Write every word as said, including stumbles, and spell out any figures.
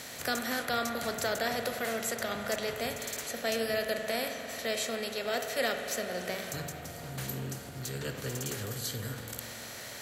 कम है, काम बहुत ज़्यादा है तो फटाफट से काम कर लेते हैं, सफाई वगैरह करते हैं, फ्रेश होने के बाद फिर आपसे मिलते हैं। जगह तंगी थोड़ी सी ना।